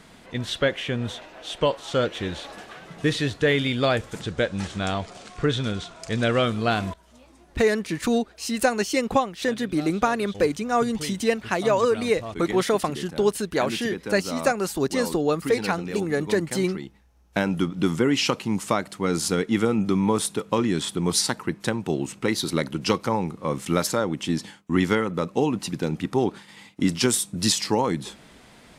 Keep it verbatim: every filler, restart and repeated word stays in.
inspections, spot searches. This is daily life for Tibetans now, prisoners in their own land. 佩恩指出，西藏的现况甚至比零八年北京奥运期间还要恶劣。回国受访时多次表示，在西藏的所见所闻非常令人震惊。 And the, the very shocking fact was uh, even the most holiest, the most sacred temples, places like the Jokang of Lhasa, which is revered by all the Tibetan people, is just destroyed.